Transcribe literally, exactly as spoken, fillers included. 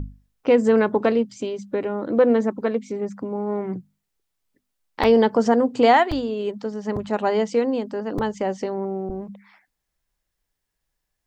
que es de un apocalipsis, pero bueno, ese apocalipsis es como hay una cosa nuclear y entonces hay mucha radiación y entonces el man se hace un,